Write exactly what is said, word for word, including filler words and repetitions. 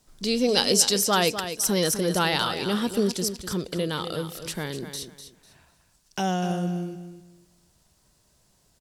Do you think that it's just like something that's going to die out? You know how things just come in and out of trend? Um,